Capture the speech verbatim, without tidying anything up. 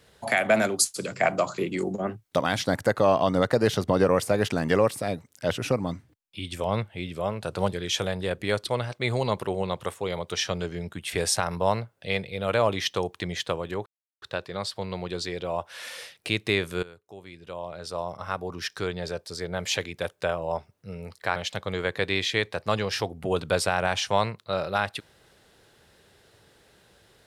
akár Benelux, vagy akár dé á cé régióban. Tamás, nektek a, a növekedés az Magyarország és Lengyelország elsősorban? Így van, így van, tehát a magyar és a lengyel piacon. Hát mi hónapról hónapra folyamatosan növünk ügyfélszámban. Én, én a realista optimista vagyok. Tehát én azt mondom, hogy azért a két év Covidra ez a háborús környezet azért nem segítette a ká em es-nek a növekedését, tehát nagyon sok bolt bezárás van, látjuk.